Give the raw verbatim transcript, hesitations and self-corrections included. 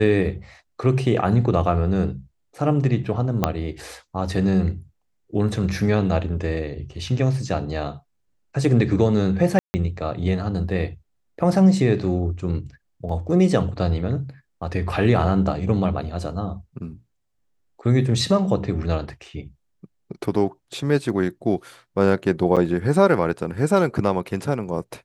근데 그렇게 안 입고 나가면은 사람들이 좀 하는 말이, 아, 쟤는 오늘처럼 중요한 날인데 이렇게 신경 쓰지 않냐. 사실 근데 그거는 회사 일이니까 이해는 하는데 평상시에도 좀 뭔가 꾸미지 않고 다니면 아, 되게 관리 안 한다 이런 말 많이 하잖아. 음. 그런 게 좀 심한 것 같아, 우리나라는 특히. 더더욱 심해지고 있고, 만약에 너가 이제 회사를 말했잖아. 회사는 그나마 괜찮은 것 같아.